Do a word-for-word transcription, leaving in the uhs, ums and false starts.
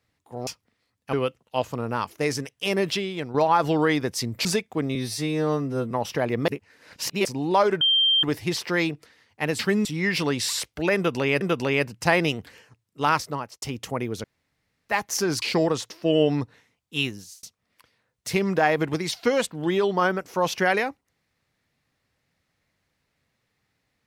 do it often enough. There's an energy and rivalry that's intrinsic when New Zealand and Australia meet. It's loaded with history, and it's usually splendidly, endlessly entertaining. Last night's T twenty was a... That's as shortest form is. Tim David, with his first real moment for Australia,